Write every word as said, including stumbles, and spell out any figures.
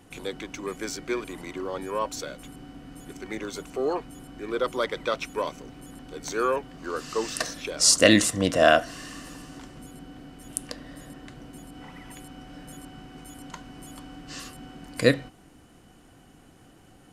connected to a visibility meter on your OPSAT. If the meter's at four, you're lit up like a Dutch brothel. At zero, you're a ghost's shadow. Stealth meter. Okay.